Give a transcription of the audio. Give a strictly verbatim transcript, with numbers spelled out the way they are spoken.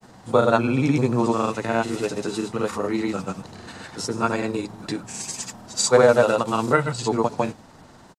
But I'm leaving those on the calculator to just play for a reason. Because then I need to square that number, zero point